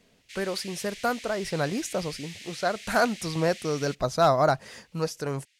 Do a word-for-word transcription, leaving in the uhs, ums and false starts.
pero sin ser tan tradicionalistas o sin usar tantos métodos del pasado. Ahora, nuestro enfoque